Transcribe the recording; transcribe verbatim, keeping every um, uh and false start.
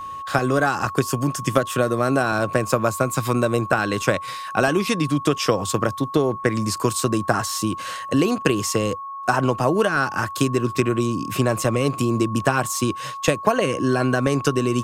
Allora a questo punto ti faccio una domanda, penso abbastanza fondamentale, cioè alla luce di tutto ciò, soprattutto per il discorso dei tassi, le imprese hanno paura a chiedere ulteriori finanziamenti, indebitarsi? Cioè qual è l'andamento delle richieste